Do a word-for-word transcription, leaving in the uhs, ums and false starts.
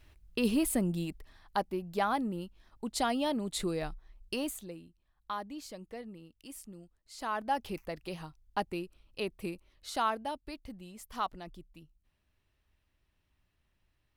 ਇਹ ਸੰਗੀਤ ਅਤੇ ਗਿਆਨ ਨੇ ਉਚਾਈਆਂ ਨੂੰ ਛੂਹਿਆ, ਇਸ ਲਈ ਆਦਿ ਸ਼ੰਕਰ ਨੇ ਇਸ ਨੂੰ ਸ਼ਾਰਦਾ ਖੇਤਰ ਕਿਹਾ ਅਤੇ ਇੱਥੇ ਸ਼ਾਰਦਾ ਪੀਠ ਦੀ ਸਥਾਪਨਾ ਕੀਤੀ।